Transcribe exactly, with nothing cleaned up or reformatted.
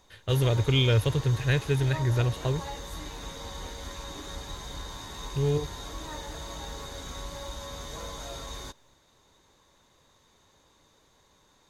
قصدي بعد كل فتره امتحانات لازم نحجز انا واصحابي. و-